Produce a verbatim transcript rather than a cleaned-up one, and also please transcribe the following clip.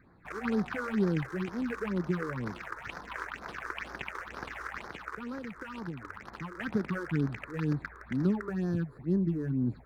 Friendly Carriers and Indigo Girls. The latest album on Epic Records is Nomads Indians.